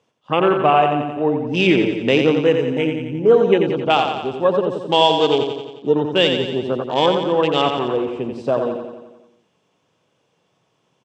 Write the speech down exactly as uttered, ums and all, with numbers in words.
Hunter Biden for years made a living, made millions of dollars. This wasn't a small little, little thing. This was an ongoing operation selling